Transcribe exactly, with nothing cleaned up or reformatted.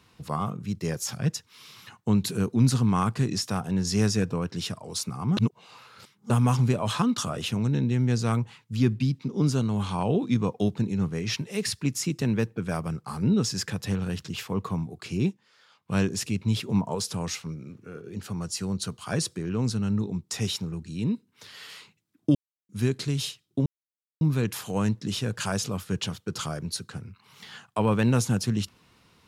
war wie derzeit. Und äh, unsere Marke ist da eine sehr, sehr deutliche Ausnahme. Da machen wir auch Handreichungen, indem wir sagen, wir bieten unser Know-how über Open Innovation explizit den Wettbewerbern an. Das ist kartellrechtlich vollkommen okay, weil es geht nicht um Austausch von äh, Informationen zur Preisbildung, sondern nur um Technologien, um wirklich um umweltfreundliche Kreislaufwirtschaft betreiben zu können. Aber wenn das natürlich